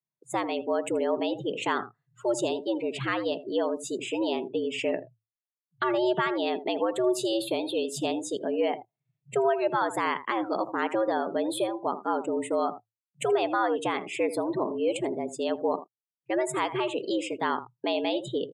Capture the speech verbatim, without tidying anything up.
在美国主流媒体上，父前印制插页已有几十年历史。二零一八年美国中期选举前几个月，中国日报在爱荷华州的文宣广告中说，中美贸易战是总统愚蠢的结果，人们才开始意识到美媒体